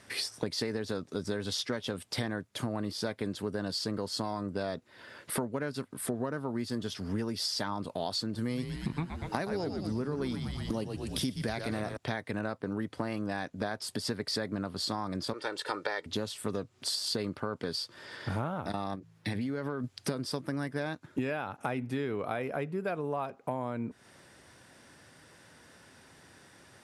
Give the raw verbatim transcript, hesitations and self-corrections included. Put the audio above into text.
like say there's a there's a stretch of ten or twenty seconds within a single song that for whatever for whatever reason just really sounds awesome to me, mm-hmm. I will literally like keep backing it packing it up and replaying that that specific segment of a song, and sometimes come back just for the same purpose. Ah. Um, have you ever done something like that? Yeah, I do. I, I do that a lot on